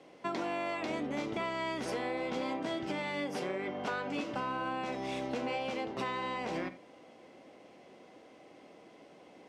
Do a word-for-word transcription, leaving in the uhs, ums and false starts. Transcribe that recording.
We're in the desert, in the desert, Bamidbar, you made a pattern.